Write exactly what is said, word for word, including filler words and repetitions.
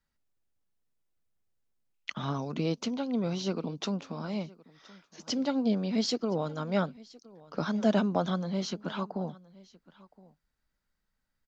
아, 우리 팀장님이 회식을 엄청 좋아해. 그래서 팀장님이 회식을 원하면 그 한 달에 한 번 하는 회식을 하고,